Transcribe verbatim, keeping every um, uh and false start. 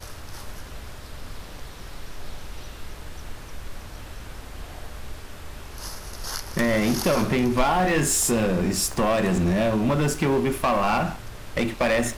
É, então, tem várias uh, histórias, né? Uma das que eu ouvi falar é que parece